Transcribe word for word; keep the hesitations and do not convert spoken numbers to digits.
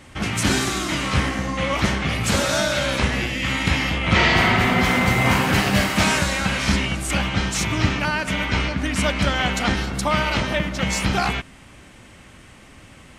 Toy on a page of stuff.